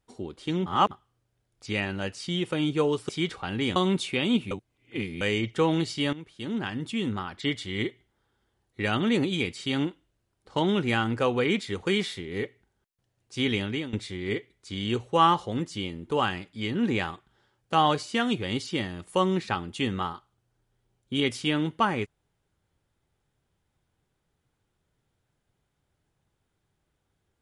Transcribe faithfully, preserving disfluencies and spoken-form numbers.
虎听马减了七分忧色，其传令封全宇为中兴平南郡马之职，仍令叶青同两个伪指挥使，即领令旨及花红锦缎银两到襄垣县封赏郡马。叶青拜